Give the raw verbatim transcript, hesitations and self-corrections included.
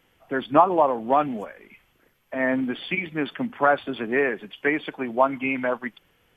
there's not a lot of runway, and the season is compressed as it is. It's basically one game every